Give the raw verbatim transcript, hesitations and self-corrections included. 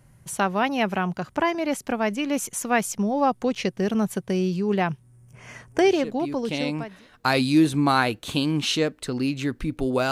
Голосования в рамках праймерис проводились с восьмого по четырнадцатое июля. Терри Го получил поддержку. I use my kingship to lead your people well.